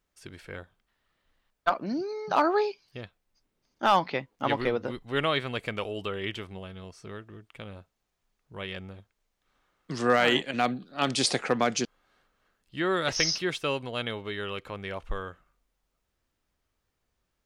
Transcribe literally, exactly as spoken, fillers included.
to be fair. Uh, are we? Yeah. Oh, okay. I'm yeah, okay with it. We're not even like in the older age of millennials, so we're we're kind of right in there. Right, and I'm I'm just a curmudgeon. You're, I think you're still a millennial, but you're like on the upper.